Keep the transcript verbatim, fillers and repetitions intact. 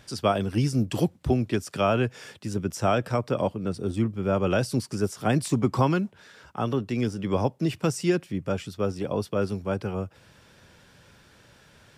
Es war ein Riesendruckpunkt jetzt gerade, diese Bezahlkarte auch in das Asylbewerberleistungsgesetz reinzubekommen. Andere Dinge sind überhaupt nicht passiert, wie beispielsweise die Ausweisung weiterer